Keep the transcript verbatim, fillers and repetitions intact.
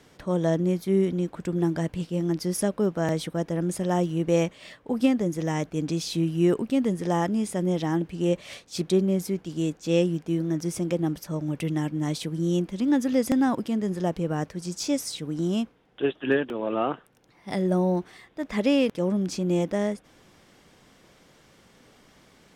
thola ne ju ni kutum nanga pheke nganju sakwe ba shuga dharamsala yube ugyen danjila denji shu yu ugyen danjila ni sane ran pheke shibde ne ju dige je yudu nganju senge nam chong ngodu nar na shuyin thri nganju lesena ugyen danjila pheba thuji ches shuyin just le do wala hello the thare gyorum chine da